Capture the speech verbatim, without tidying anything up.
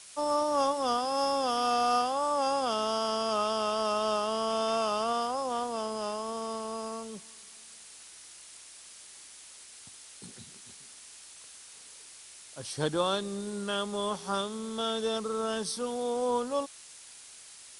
أشهد أن محمد رسول الله.